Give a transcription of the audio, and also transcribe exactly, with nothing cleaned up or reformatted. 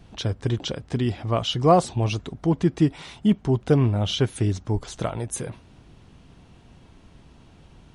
četiri četiri. Vaš glas možete uputiti i putem naše Facebook stranice.